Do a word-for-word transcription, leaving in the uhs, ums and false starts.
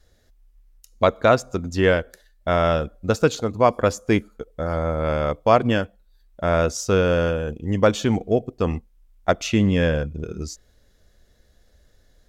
подкаст, где э, достаточно два простых э, парня э, с небольшим опытом общения с